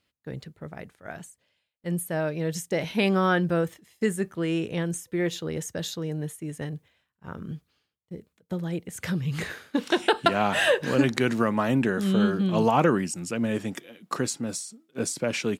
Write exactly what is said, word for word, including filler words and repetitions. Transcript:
going to provide for us. And so, you know, just to hang on both physically and spiritually, especially in this season, um, the, the light is coming. Yeah, what a good reminder for mm-hmm. a lot of reasons. I mean, I think Christmas especially